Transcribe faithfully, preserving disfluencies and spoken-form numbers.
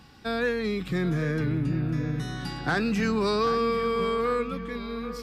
I can end, and you were looking